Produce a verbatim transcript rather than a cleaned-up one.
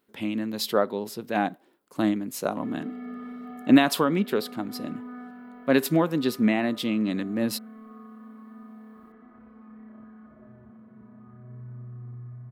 pain and the struggles of that claim and settlement. And that's where Amitros comes in. But it's more than just managing and administering.